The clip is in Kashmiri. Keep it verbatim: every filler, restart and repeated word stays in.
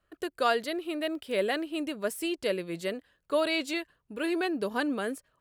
تہٕ کالجن ہٕنٛدٮ۪ن کھیلن ہٕنٛدِ ؤسیع ٹیلی ویژن کوریجہِ برٛونٛہمٮ۪ن دۄہن منٛز۔